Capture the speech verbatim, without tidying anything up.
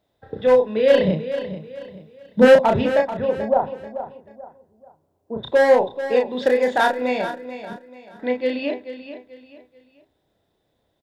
जो मेल है वो अभी तक जो हुआ उसको एक दूसरे के साथ में रखने के लिए